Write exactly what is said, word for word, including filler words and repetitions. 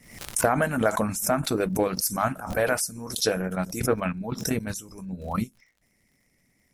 Tamen la konstanco de Boltzmann aperas nur ĉe relative malmultaj mezurunuoj.